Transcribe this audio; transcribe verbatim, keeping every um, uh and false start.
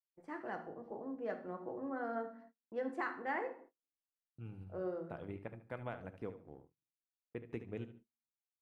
chắc là cũng cũng việc nó cũng ờ, nghiêm trọng đấy. Ừ. Ừ. Tại vì căn căn bản là kiểu bên tỉnh bên